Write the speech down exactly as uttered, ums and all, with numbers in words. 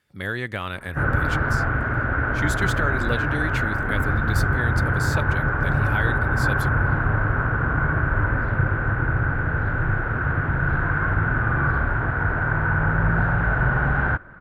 Mary Agana and her patients. Schuster started Legendary Truth after the disappearance of a subject that he hired in the subsequent.